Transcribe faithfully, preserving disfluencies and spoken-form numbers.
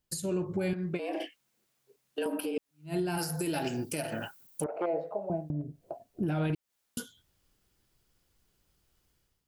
solo pueden ver lo que ilumina el haz de la linterna, porque es como en laberintos